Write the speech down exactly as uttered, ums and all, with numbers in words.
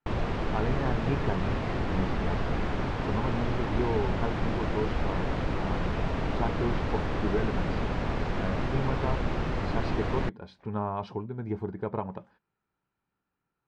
αλλά είναι ανίκανοι στην ουσία. Το όνομα είναι δύο κάτι λίγο τόσο factors of irrelevance, θύματα της ασχετότητας, του να ασχολούνται με διαφορετικά πράγματα.